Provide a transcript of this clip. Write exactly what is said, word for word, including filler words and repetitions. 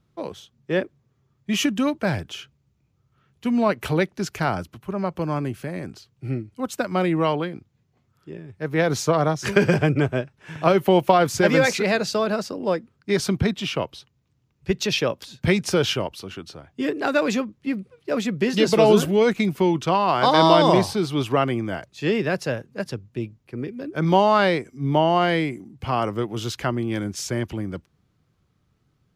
Of course. Yep. You should do it, Badge. Do them like collector's cards, but put them up on OnlyFans. Mm-hmm. Watch that money roll in. Yeah. Have you had a side hustle? No. oh four five seven Have you actually had a side hustle? Like Yeah, some pizza shops. Pizza shops? Pizza shops, I should say. Yeah, no, that was your, your that was your business. Yeah, but I was it? working full time, oh. and my missus was running that. Gee, that's a that's a big commitment. And my my part of it was just coming in and sampling the